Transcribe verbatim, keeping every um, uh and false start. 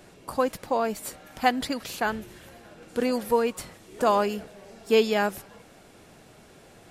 Coed Poeth, Pen Rhiwllan, Briwfwyd, Doi, Ieuaf.